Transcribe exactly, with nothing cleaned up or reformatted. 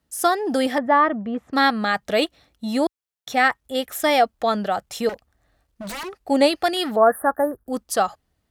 सन् दुई हजार बिसमा मात्रै यो सङ्ख्या एक सय पन्ध्र थियो, जुन कुनै पनि वर्षकै उच्च हो।